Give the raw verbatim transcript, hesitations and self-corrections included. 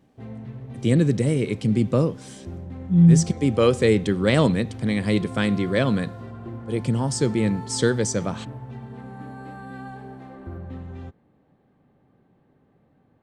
At the end of the day, it can be both. Mm. This can be both a derailment, depending on how you define derailment, but it can also be in service of a